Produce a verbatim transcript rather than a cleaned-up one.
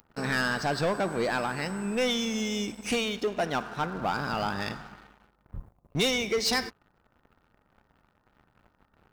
hà sa số các vị A La Hán nghi khi chúng ta nhập thánh quả A La Hán, nghi cái sắc